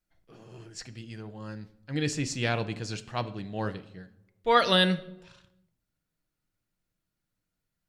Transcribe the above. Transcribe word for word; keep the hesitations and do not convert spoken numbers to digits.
Oh, this could be either one. I'm going to say Seattle because there's probably more of it here. Portland.